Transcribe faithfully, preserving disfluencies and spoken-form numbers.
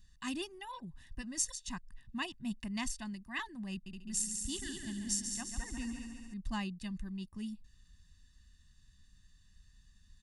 I didn't know, but Missus Chuck might make a nest on the ground the way Missus Peter and Missus Jumper do, replied Jumper meekly.